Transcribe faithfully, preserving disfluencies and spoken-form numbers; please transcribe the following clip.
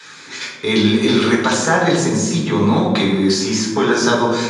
el, el repasar el sencillo, ¿no? Que sí fue lanzado